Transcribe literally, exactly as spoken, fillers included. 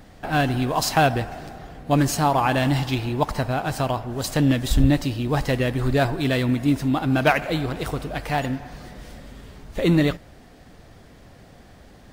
آله وأصحابه ومن سار على نهجه واقتفى أثره واستنى بسنته واهتدى بهداه إلى يوم الدين. ثم أما بعد، أيها الإخوة الأكارم، فإن